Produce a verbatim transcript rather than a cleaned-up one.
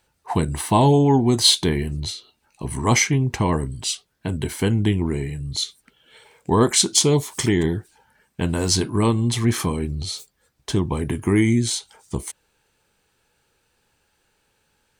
when foul with stains of rushing torrents and defending rains, works itself clear, and as it runs refines, till by degrees the